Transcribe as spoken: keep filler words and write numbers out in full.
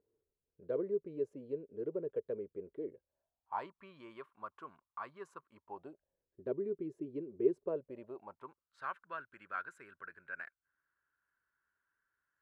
W B S சியின் நிறுவன கட்டமைப்பின் கீழ் ஐ பி ஏ எஃப் மற்றும் ஐ எஸ் எஃப் இப்போது டபிள்யூ பி சியின் பேஸ்பால் பிரிவு மற்றும் சாஃப்ட்பால் பிரிவாக செயல்படுகின்றன.